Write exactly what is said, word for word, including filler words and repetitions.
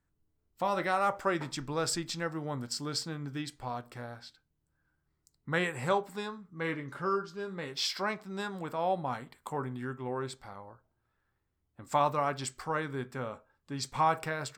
Father God, I pray that you bless each and every one that's listening to these podcasts. May it help them, may it encourage them, may it strengthen them with all might according to your glorious power. And Father, I just pray that uh, these podcasts